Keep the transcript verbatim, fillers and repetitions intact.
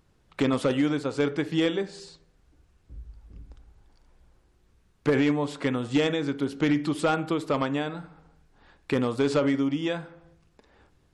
que nos ayudes a serte fieles. Pedimos que nos llenes de tu Espíritu Santo esta mañana, que nos dé sabiduría